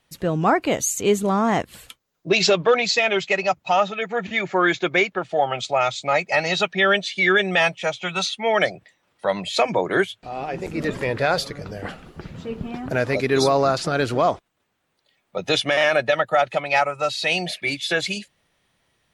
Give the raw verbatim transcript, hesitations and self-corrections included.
Bill Marcus is live. Lisa, Bernie Sanders getting a positive review for his debate performance last night and his appearance here in Manchester this morning. From some voters, uh, I think he did fantastic in there. And I think he did well last night as well. But this man, a Democrat coming out of the same speech, says he